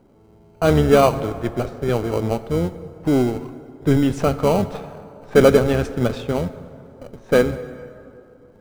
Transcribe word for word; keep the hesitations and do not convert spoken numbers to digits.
un milliard de déplacés environnementaux pour deux mille cinquante, c'est la dernière estimation, celle